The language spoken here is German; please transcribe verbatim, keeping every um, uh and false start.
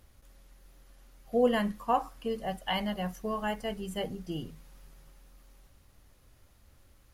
Roland Koch gilt als einer der Vorreiter dieser Idee.